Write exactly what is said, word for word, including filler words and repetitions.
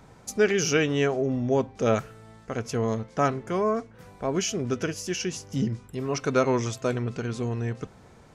Снаряжение у мота противотанкового повышено до тридцати шести. Немножко дороже стали моторизованные